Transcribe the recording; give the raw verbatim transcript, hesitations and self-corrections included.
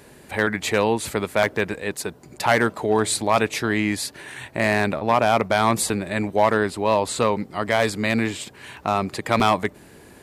Heritage Hills for the fact that it's a tighter course, a lot of trees, and a lot of out of bounds and, and water as well. So our guys managed um, to come out victorious.